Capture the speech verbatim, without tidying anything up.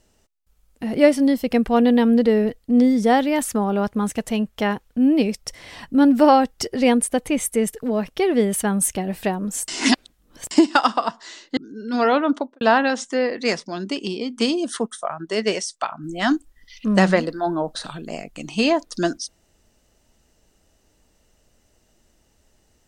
Jag är så nyfiken på, nu nämnde du nya resmål och att man ska tänka nytt. Men vart rent statistiskt åker vi svenskar främst? Ja, några av de populäraste resmålen det är, det är fortfarande det är Spanien. Mm. Där väldigt många också har lägenhet. Men